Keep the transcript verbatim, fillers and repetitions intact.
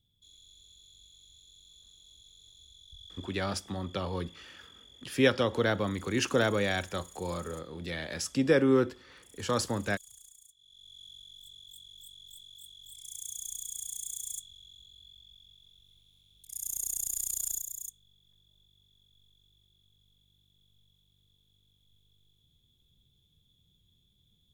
Ugye azt mondta, hogy fiatal korában, amikor iskolába járt, akkor ugye ez kiderült, és azt mondták,